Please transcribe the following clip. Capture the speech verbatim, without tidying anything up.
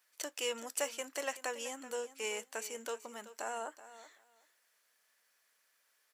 que mucha gente la está viendo, que está siendo comentada.